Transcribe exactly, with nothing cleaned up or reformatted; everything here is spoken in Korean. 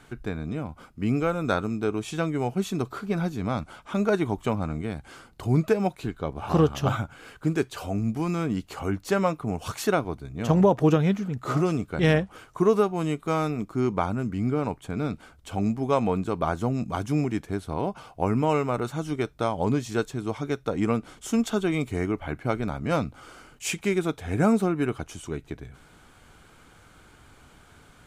때는요, 민간은 나름대로 시장 규모가 훨씬 더 크긴 하지만 한 가지 걱정하는 게 돈 떼먹힐까 봐. 그렇죠. 근데 정부는 이 결제만큼은 확실하거든요. 정부가 보장해 주니까. 그러니까요. 예. 그러다 보니까 그 많은 민간 업체는 정부가 먼저 마중, 마중물이 돼서 얼마 얼마를 사주겠다, 어느 지자체도 하겠다, 이런 순차적인 계획을 발표하게 나면 쉽게 얘기해서 대량 설비를 갖출 수가 있게 돼요.